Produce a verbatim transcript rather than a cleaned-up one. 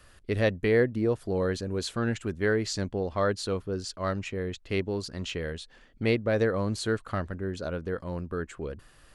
It had bare deal floors and was furnished with very simple hard sofas, armchairs, tables, and chairs, made by their own serf carpenters out of their own birch wood.